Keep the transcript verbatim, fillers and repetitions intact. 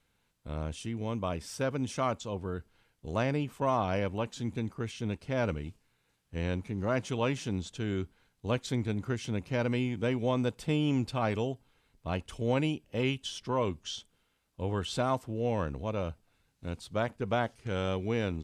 Uh, she won by seven shots over Lanny Fry of Lexington Christian Academy. And congratulations to Lexington Christian Academy. They won the team title by twenty-eight strokes over South Warren. What a, that's back-to-back uh, wins.